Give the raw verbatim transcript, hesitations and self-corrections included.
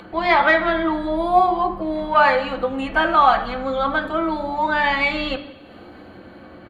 กูอยากให้มันรู้ว่ากูอยู่ตรงนี้ตลอดไงมึงแล้วมันก็รู้ไง